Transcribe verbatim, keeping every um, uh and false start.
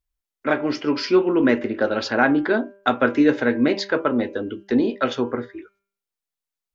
Reconstrucció volumètrica de la ceràmica a partir de fragments que permeten d'obtenir el seu perfil.